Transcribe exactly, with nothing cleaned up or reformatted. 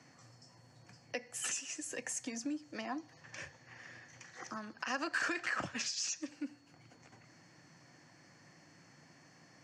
Excuse, excuse me, ma'am? Um, I have a quick question.